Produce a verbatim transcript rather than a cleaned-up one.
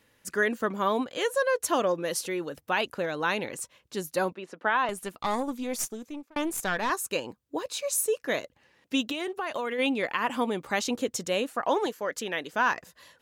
Grin from home isn't a total mystery with Bite Clear aligners. Just don't be surprised if all of your sleuthing friends start asking, what's your secret? Begin by ordering your at-home impression kit today for only fourteen ninety-five.